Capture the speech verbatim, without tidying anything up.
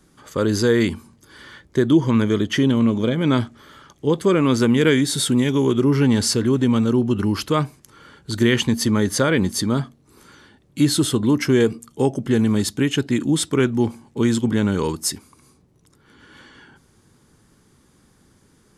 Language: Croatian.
Farizeji, te duhovne veličine onog vremena, otvoreno zamjeraju Isusu njegovo druženje sa ljudima na rubu društva, s griješnicima i carinicima. Isus odlučuje okupljenima ispričati usporedbu o izgubljenoj ovci.